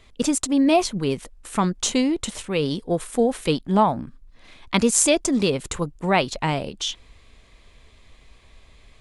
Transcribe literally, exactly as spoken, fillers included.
It is to be met with from two to three or four feet long, and is said to live to a great age.